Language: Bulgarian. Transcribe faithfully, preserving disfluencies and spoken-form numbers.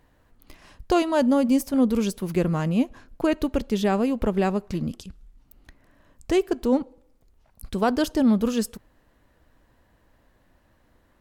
Той има едно единствено дружество в Германия, което притежава и управлява клиники. Тъй като това дъщерно дружество